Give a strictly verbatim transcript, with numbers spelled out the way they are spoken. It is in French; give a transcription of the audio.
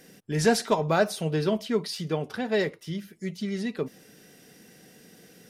Les ascorbates sont des antioxydants très réactifs utilisés comme